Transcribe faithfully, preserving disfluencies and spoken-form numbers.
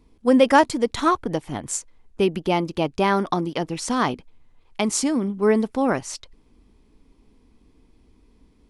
When they got to the top of the fence, they began to get down on the other side, and soon were in the forest.